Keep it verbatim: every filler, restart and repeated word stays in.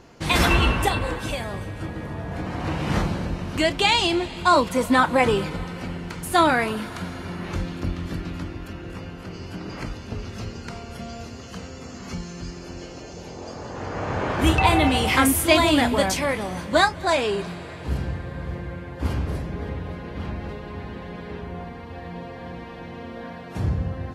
Enemy double kill. Good game. Ult is not ready. Sorry. The enemy has Unstable slain network. the turtle. Well played.